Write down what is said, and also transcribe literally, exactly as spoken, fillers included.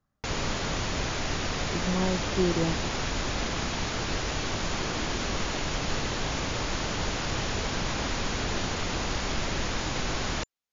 Седьмая серия.